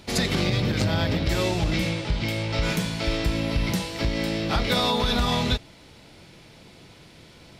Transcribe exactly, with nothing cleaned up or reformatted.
Take me in, cause I can go. I'm going home to